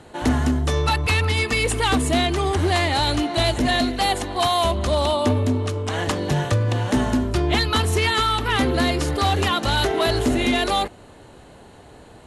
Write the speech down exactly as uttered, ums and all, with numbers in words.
Pa' que mi vista se nuble antes del despojo. El mar se ahoga en la historia bajo el cielo.